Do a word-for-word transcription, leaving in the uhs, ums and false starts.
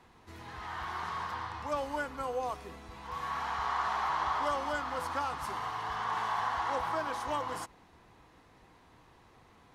We'll win Milwaukee. We'll win Wisconsin. We'll finish what we